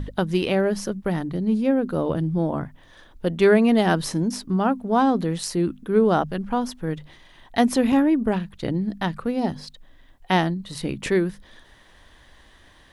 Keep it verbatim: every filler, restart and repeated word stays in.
of the heiress of Brandon a year ago and more, but during an absence Mark Wylder's suit grew up and prospered, and Sir Harry Bracton acquiesced, and, to say truth,